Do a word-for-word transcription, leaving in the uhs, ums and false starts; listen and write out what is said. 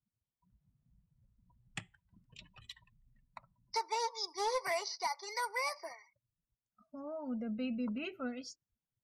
The baby beaver is stuck in the river. Oh, the baby beaver is